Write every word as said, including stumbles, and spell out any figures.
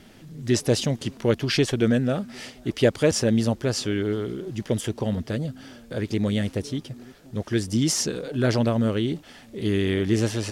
des stations qui pourraient toucher ce domaine-là. Et puis après, c'est la mise en place euh, du plan de secours en montagne avec les moyens étatiques. Donc le S D I S, la gendarmerie et les associations